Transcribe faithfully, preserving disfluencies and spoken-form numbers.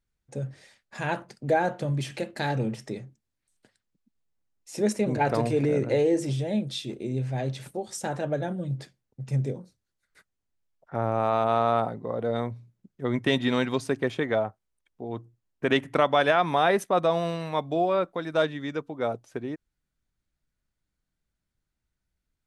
Rato, gato é um bicho que é caro de ter. Se você tem um gato que Então, ele cara. é exigente, ele vai te forçar a trabalhar muito, entendeu? Ah, agora eu entendi onde você quer chegar. Tipo, terei que trabalhar mais para dar um- uma boa qualidade de vida pro gato. Seria